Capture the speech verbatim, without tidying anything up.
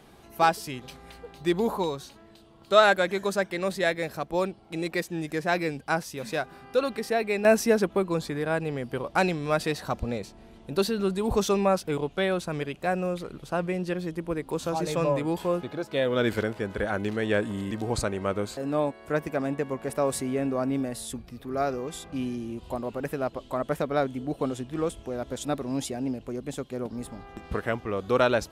Fácil. Dibujos. Toda cualquier cosa que no se haga en Japón y ni que, ni que se haga en Asia. O sea, todo lo que se haga en Asia se puede considerar anime, pero anime más es japonés. Entonces los dibujos son más europeos, americanos, los Avengers, ese tipo de cosas, y son dibujos. ¿Y crees que hay alguna diferencia entre anime y, y dibujos animados? Eh, no, prácticamente, porque he estado siguiendo animes subtitulados y cuando aparece la, cuando aparece la palabra dibujo en los títulos, pues la persona pronuncia anime, pues yo pienso que es lo mismo. Por ejemplo, Dora la